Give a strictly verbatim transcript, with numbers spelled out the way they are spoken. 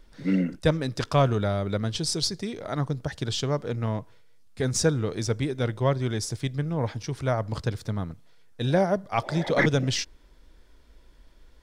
تم انتقاله لمانشستر سيتي. أنا كنت بحكي للشباب إنه كانسلو إذا بيقدر جوارديولا يستفيد منه راح نشوف لاعب مختلف تماما. اللاعب عقليته أبدا مش